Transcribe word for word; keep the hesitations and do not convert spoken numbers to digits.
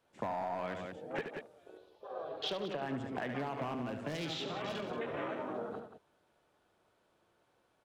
Five. Sometimes I drop on my face.